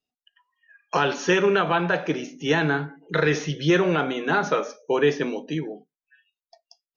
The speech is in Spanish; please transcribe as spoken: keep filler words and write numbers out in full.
Al ser una banda cristiana, recibieron amenazas por ese motivo.